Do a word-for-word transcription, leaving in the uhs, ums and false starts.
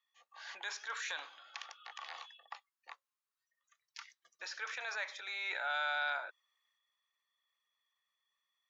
description. Description is actually uh,